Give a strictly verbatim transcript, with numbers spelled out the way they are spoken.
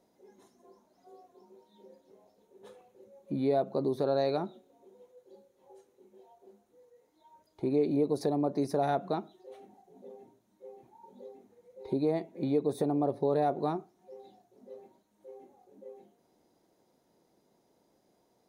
ये आपका दूसरा रहेगा। ठीक है, ये क्वेश्चन नंबर तीसरा है आपका। ठीक है, ये क्वेश्चन नंबर फोर है आपका।